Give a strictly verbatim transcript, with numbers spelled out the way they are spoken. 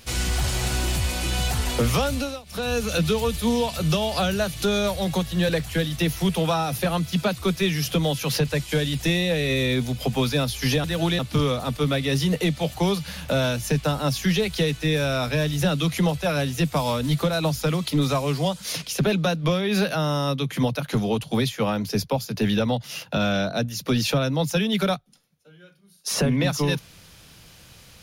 vingt-deux heures treize de retour dans l'after. On continue à l'actualité foot. On va faire un petit pas de côté justement sur cette actualité et vous proposer un sujet à dérouler un peu, un peu magazine et pour cause. Euh, c'est un, un sujet qui a été réalisé, un documentaire réalisé par Nicolas Lansalo qui nous a rejoint, qui s'appelle Bad Boys, un documentaire que vous retrouvez sur A M C Sport. C'est évidemment euh, à disposition à la demande. Salut Nicolas. Salut à tous. Salut, merci Nico. D'être